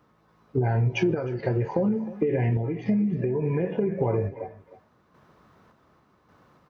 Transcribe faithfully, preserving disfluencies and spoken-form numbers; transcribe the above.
La anchura del callejón era en origen de un metro y cuarenta.